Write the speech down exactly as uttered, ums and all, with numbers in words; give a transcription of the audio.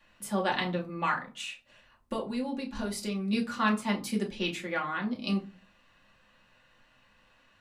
till the end of March. But we will be posting new content to the Patreon, in